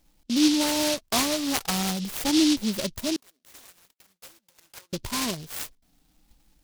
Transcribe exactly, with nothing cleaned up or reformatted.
Meanwhile, Al-Ra'ad summoned his attendants to the palace.